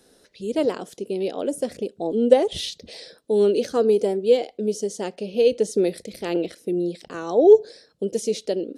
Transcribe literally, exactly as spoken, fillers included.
bei ihr läuft irgendwie alles ein bisschen anders. Und ich habe mir dann wie müssen sagen, hey, das möchte ich eigentlich für mich auch. Und das ist dann